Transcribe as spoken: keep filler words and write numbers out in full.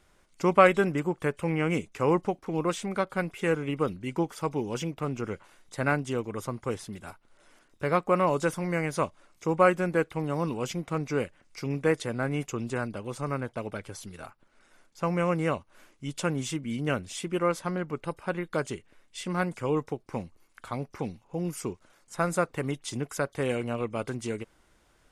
조 바이든 미국 대통령이 겨울 폭풍으로 심각한 피해를 입은 미국 서부 워싱턴주를 재난지역으로 선포했습니다. 백악관은 어제 성명에서 조 바이든 대통령은 워싱턴주에 중대 재난이 존재한다고 선언했다고 밝혔습니다. 성명은 이어 이천이십이년 십일월 삼일부터 팔일까지 심한 겨울 폭풍, 강풍, 홍수, 산사태 및 진흙사태의 영향을 받은 지역에